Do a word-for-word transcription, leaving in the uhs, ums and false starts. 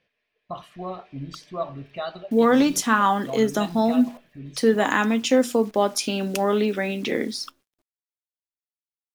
Worley Town is the home to the amateur football team Worley Rangers.